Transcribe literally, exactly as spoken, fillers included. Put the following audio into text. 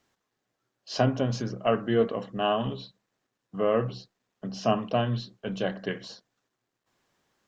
Sentences are built of nouns, verbs, and sometimes adjectives.